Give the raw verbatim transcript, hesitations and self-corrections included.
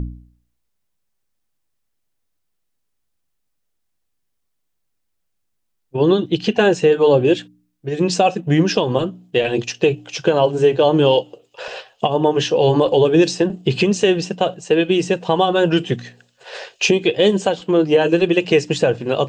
Bunun iki tane sebebi olabilir. Birincisi artık büyümüş olman. Yani küçükte küçükken aldığın zevki almıyor almamış olma, olabilirsin. İkinci sebebi ise, ta- sebebi ise tamamen Rütük. Çünkü en saçma yerleri bile kesmişler filmde.